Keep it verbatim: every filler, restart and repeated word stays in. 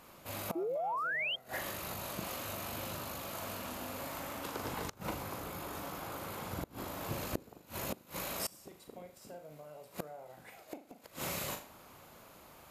five miles an hour. six point seven miles per hour.